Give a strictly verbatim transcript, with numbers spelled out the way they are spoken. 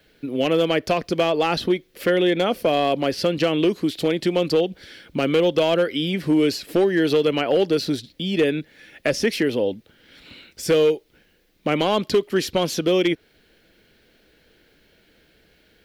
One of them I talked about last week fairly enough. Uh, my son, John Luke, who's twenty-two months old. My middle daughter, Eve, who is four years old. And my oldest, who's Eden, at six years old. So my mom took responsibility.